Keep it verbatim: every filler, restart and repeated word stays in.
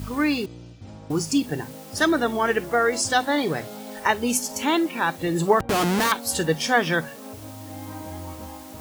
Greed was deep enough. Some of them wanted to bury stuff anyway. At least ten captains worked on maps to the treasure